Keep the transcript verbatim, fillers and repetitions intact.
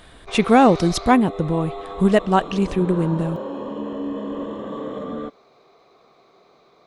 She growled and sprang at the boy, who leapt lightly through the window.